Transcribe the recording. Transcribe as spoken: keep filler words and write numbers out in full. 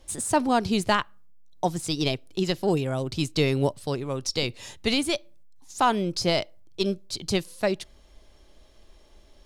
someone who's that, obviously, you know, he's a four-year-old, he's doing what four-year-olds do. But is it fun to in to photo